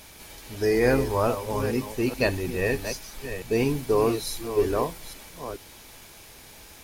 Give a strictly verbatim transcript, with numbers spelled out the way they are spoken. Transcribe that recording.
There were only three candidates, being those below.